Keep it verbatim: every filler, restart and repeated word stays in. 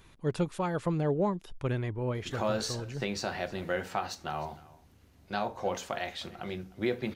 or took fire from their warmth, put in a boyish soldier. Because things are happening very fast now. Now calls for action. I mean, we have been